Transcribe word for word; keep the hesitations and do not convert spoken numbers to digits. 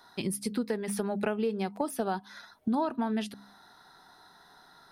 институтами самоуправления Косово норма между